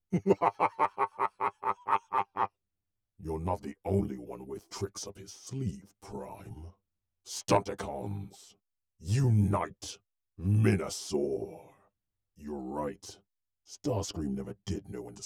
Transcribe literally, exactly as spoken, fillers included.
You're not the only one with tricks up his sleeve, Prime. Stunticons, unite! Menasor! You're right. Starscream never did know when to